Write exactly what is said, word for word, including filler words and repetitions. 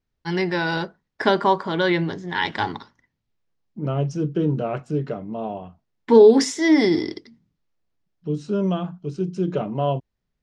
那个可口可乐原本是拿来干嘛？拿来治病的啊，治感冒啊，不是，不是吗？不是治感冒